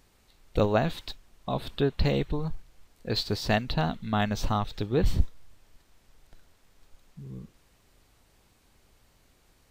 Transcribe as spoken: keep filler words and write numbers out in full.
The left of the table is the center minus half the width.